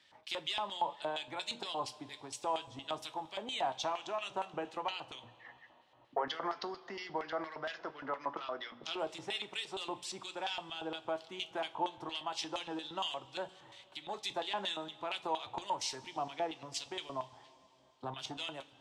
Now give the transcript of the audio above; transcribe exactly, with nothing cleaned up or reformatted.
che abbiamo eh, gradito ospite quest'oggi in nostra compagnia. Ciao Jonathan, ben trovato. Buongiorno a tutti, buongiorno Roberto, buongiorno Claudio. Allora, ti sei ripreso dallo psicodramma della partita contro la Macedonia del Nord, che molti italiani hanno imparato a conoscere, prima magari non sapevano la Macedonia